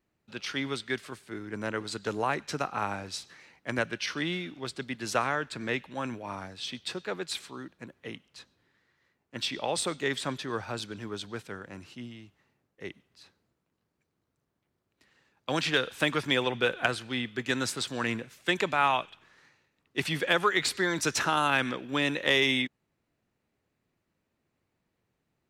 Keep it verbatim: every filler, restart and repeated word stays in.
the tree was good for food, and that it was a delight to the eyes, and that the tree was to be desired to make one wise, she took of its fruit and ate. And she also gave some to her husband who was with her, and he ate. I want you to think with me a little bit as we begin this this morning. Think about if you've ever experienced a time when a